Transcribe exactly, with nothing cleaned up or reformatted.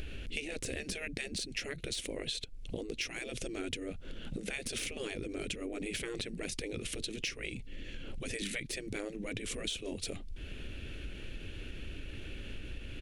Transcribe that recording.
He had to enter a dense and trackless forest, on the trail of the murderer, and there to fly at the murderer when he found him resting at the foot of a tree, with his victim bound ready for a slaughter.